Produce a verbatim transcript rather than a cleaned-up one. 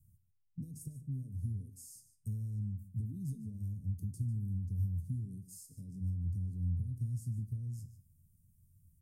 Next up, we have Helix. And the reason why I'm continuing to have Helix as an advertiser on the podcast is because